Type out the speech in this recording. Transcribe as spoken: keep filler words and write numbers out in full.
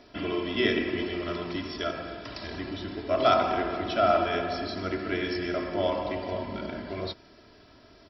Di ieri, quindi una notizia eh, di cui si può parlare, ufficiale, si sono ripresi i rapporti con, eh, con lo